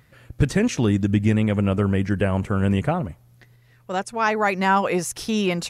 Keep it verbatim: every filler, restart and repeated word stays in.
potentially the beginning of another major downturn in the economy. Well, that's why right now is key in